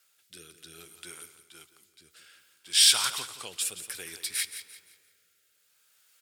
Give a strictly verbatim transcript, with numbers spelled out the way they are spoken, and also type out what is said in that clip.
de, de, de, de, de, de zakelijke kant van de creativiteit.